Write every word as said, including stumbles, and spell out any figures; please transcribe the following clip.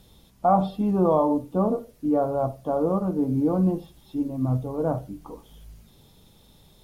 Ha sido autor y adaptador de guiones cinematográficos.